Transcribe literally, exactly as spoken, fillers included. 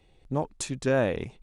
Not today.